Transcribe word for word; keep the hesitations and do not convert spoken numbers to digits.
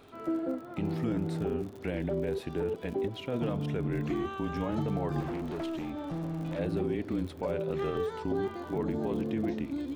influencer, brand ambassador, and Instagram celebrity who joined the modeling industry as a way to inspire others through body positivity.